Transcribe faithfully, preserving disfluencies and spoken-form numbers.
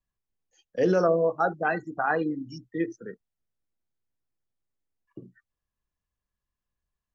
الا لو حد عايز يتعين دي بتفرق.